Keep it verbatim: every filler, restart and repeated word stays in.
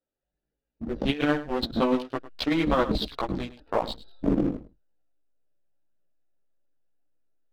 The theater was closed for three months to complete the process.